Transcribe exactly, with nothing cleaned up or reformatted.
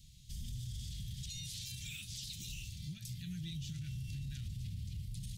What am I being shot at from now?